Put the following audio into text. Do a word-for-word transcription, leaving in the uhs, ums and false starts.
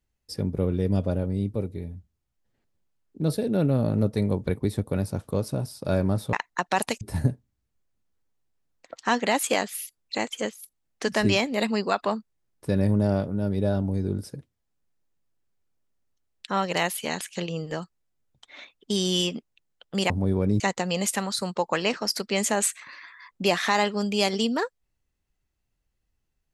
sea un problema para mí porque, no sé, no, no, no tengo prejuicios con esas cosas. Además, soy- Aparte, ah, gracias, gracias. Tú sí, también, eres muy guapo. tenés una, una mirada muy dulce. Oh, gracias, qué lindo. Y mira, Muy bonito. acá también estamos un poco lejos. ¿Tú piensas viajar algún día a Lima?